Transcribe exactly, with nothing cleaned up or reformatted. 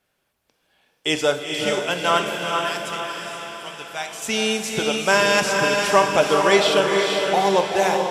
is a QAnon fanatic. From the vaccines to the mask to the Trump adoration, all of that.